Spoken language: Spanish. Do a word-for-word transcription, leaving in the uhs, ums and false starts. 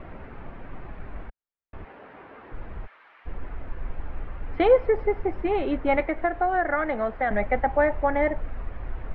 Sí, sí, sí, sí, sí, y tiene que ser todo de running, o sea, no es que te puedes poner